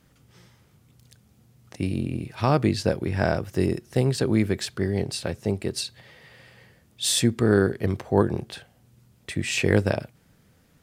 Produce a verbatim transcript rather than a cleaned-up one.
the hobbies that we have, the things that we've experienced, I think it's super important to share that.